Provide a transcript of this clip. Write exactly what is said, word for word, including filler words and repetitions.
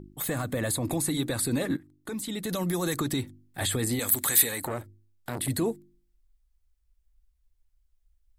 pour faire appel à son conseiller personnel, comme s'il était dans le bureau d'à côté. À choisir, vous préférez quoi? Un tuto?